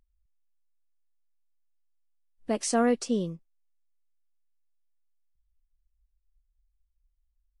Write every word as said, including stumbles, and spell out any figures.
Bexarotene.